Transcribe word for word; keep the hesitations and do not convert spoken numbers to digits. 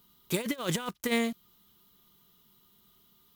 कहदे हो जा हफ्ते